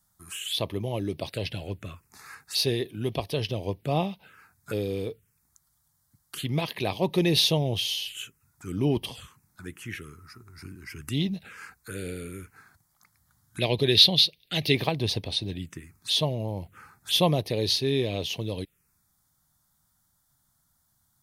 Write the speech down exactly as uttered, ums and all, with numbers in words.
simplement le partage d'un repas. C'est le partage d'un repas euh, qui marque la reconnaissance de l'autre avec qui je, je, je, je dîne, euh, la reconnaissance intégrale de sa personnalité, sans, sans m'intéresser à son origine.